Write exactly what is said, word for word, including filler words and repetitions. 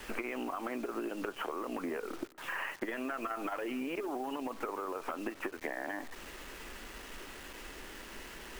அமைந்தது என்று சொல்ல முடியாது. ஏன்னா நான் நிறைய ஊனமுற்றவர்களை சந்திச்சிருக்கேன்.